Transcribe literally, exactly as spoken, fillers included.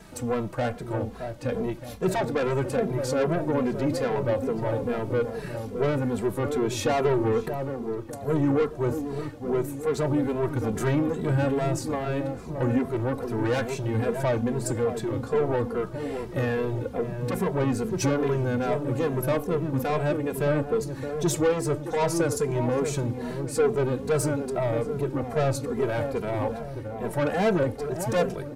It's one practical technique. They talked about other techniques, so I won't go into detail about them right now, but one of them is referred to as shadow work, where you work with, with, for example, you can work with a dream that you had last night, or you can work with a reaction you had five minutes ago to a coworker, and uh, different ways of journaling that out. Again, without the, without having a therapist, just ways of processing emotion so that it doesn't uh, get repressed or get acted out. And for an addict, it's deadly.